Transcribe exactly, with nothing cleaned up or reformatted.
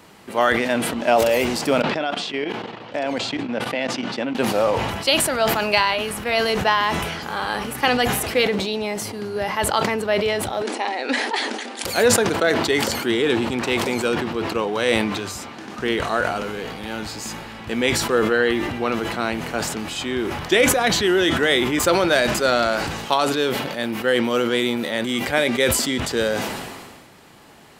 Varga in from L A. He's doing a pinup shoot, and we're shooting the fancy Jenna DeVoe. Jake's a real fun guy. He's very laid back. Uh, he's kind of like this creative genius who has all kinds of ideas all the time. I just like the fact that Jake's creative. He can take things other people would throw away and just create art out of it. You know, it's just, it makes for a very one-of-a-kind custom shoot. Jake's actually really great. He's someone that's uh, positive and very motivating, and he kind of gets you to